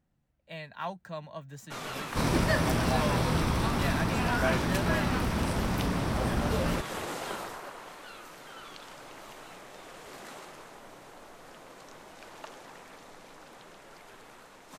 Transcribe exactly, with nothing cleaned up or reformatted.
and outcome of the situation. Yeah, I mean,